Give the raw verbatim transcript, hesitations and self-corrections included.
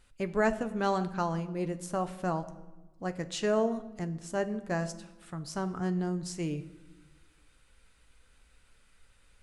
A breath of melancholy made itself felt, like a chill and sudden gust from some unknown sea.